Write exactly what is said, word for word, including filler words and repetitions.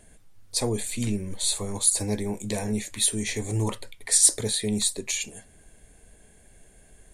Cały film swoją scenerią idealnie wpisuje się w nurt ekspresjonistyczny.